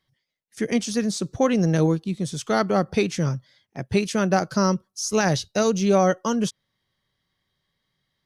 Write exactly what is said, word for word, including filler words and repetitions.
If you're interested in supporting the network, you can subscribe to our Patreon at patreon.com slash LGR underscore.